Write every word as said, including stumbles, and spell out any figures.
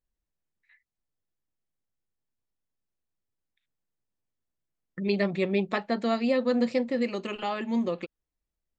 A mí también me impacta todavía cuando gente del otro lado del mundo,